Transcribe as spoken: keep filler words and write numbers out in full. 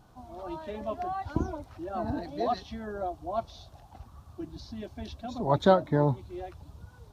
Oh, he came up and, yeah, yeah watch your, uh, watch when you see a fish coming. So watch out, Carol.